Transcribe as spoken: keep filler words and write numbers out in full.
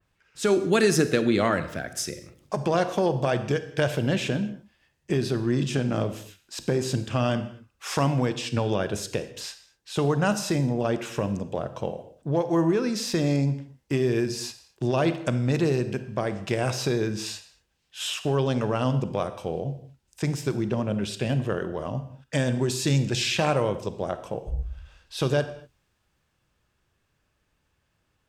So what is it that we are in fact seeing? A black hole, by de- definition, is a region of space and time from which no light escapes. So we're not seeing light from the black hole. What we're really seeing is light emitted by gases swirling around the black hole, things that we don't understand very well, and we're seeing the shadow of the black hole. So that